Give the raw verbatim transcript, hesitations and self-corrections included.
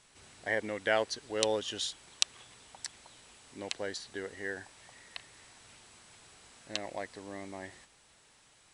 I have no doubts it will. It's just no place to do it here. I don't like to ruin my